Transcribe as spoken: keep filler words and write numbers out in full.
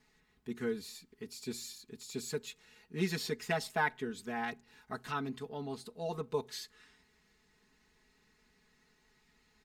because it's just it's just such, these are success factors that are common to almost all the books